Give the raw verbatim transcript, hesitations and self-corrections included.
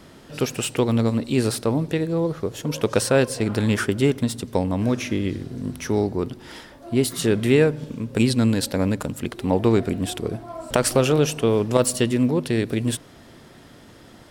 То, что стороны равны и за столом переговоров, во всем, что касается их дальнейшей деятельности, полномочий, чего угодно. Есть две признанные стороны конфликта – Молдова и Приднестровье. Так сложилось, что двадцать один год и Приднестровье